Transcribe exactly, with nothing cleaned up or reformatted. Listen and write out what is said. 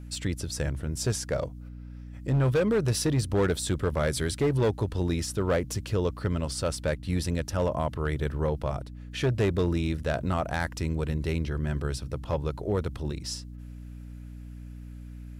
streets of San Francisco. In November, the city's Board of Supervisors gave local police the right to kill a criminal suspect using a teleoperated robot, should they believe that not acting would endanger members of the public or the police.